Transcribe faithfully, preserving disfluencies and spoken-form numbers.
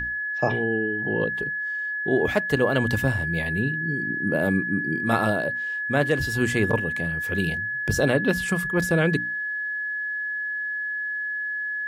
صح. و... وحتى لو أنا متفهم يعني ما ما, ما جلس أسوي شيء ضرك أنا فعليا، بس أنا جلس أشوفك بس أنا عندك